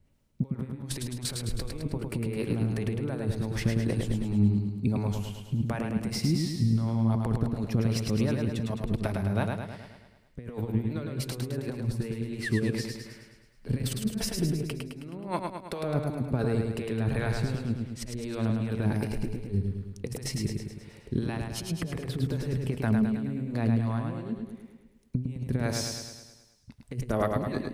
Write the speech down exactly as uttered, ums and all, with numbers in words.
Volvemos, digamos, a la historia porque la anterior, la de Snow Shovel, es un, digamos, un paréntesis, no aporta mucho a la historia, de hecho no aporta nada. Pero volviendo a la historia, digamos, de él y su ex, resulta ser que no toda la culpa de que la relación se haya ido a la mierda es de él. Es decir, la chica resulta ser que también engañó a él mientras estaba con él.